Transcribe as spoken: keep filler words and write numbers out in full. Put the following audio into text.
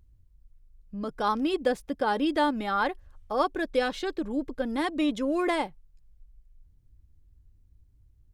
मकामी दस्तकारी दा म्यार अप्रत्याशत रूप कन्नै बेजोड़ ऐ।